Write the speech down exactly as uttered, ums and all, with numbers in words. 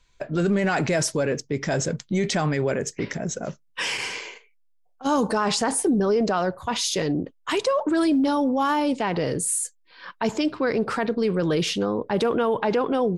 Let me not guess what it's because of. You tell me what it's because of. Oh gosh, that's a million dollar question. I don't really know why that is. I think we're incredibly relational. I don't know. I don't know